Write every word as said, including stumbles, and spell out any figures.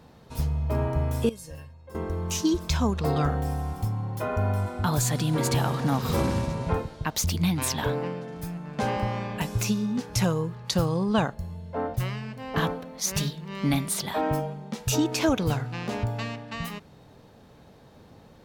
is a teetotaler. Außerdem ist er auch noch Abstinenzler. A teetotaler. Abstinenzler. Teetotaler.